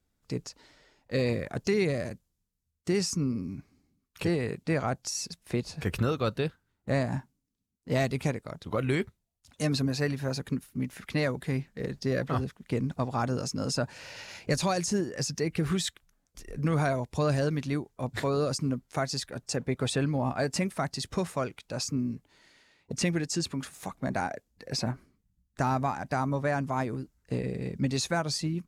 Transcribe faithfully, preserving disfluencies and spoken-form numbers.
det. Øh, og det er, det er sådan, det, det er ret fedt. Kan knæet godt det? Ja, ja. Ja, det kan det godt. Du kan godt løbe? Jamen, som jeg sagde lige før, så kn- mit knæ er okay. Det er blevet ja. genoprettet og sådan noget. Så jeg tror altid, altså det kan huske, nu har jeg jo prøvet at have mit liv, og prøvet at sådan, faktisk at tage begå selvmord. Og jeg tænkte faktisk på folk, der sådan, jeg tænkte på det tidspunkt, fuck man, der, altså, der, var, der må være en vej ud. Øh, men det er svært at sige,